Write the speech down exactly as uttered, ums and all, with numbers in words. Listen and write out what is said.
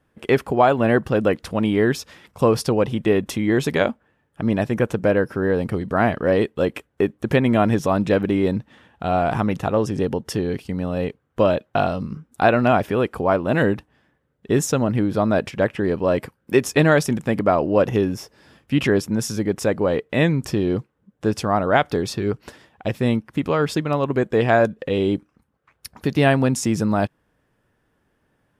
If Kawhi Leonard played like twenty years close to what he did two years ago, I mean, I think that's a better career than Kobe Bryant, right? Like, it depending on his longevity and uh, how many titles he's able to accumulate. But um, I don't know. I feel like Kawhi Leonard is someone who's on that trajectory of like, it's interesting to think about what his future is. And this is a good segue into the Toronto Raptors, who I think people are sleeping a little bit. They had a fifty-nine win season last